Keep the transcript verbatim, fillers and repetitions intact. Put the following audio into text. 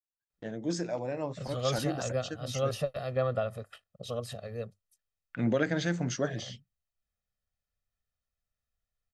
يعني الجزء الاولاني انا ما اتفرجتش اشغال عليه شقه بس انا شايفه جا... مش اشغال وحش. شقه جامد على فكره. اشغال شقه جامد. انا بقول لك انا شايفه مش وحش.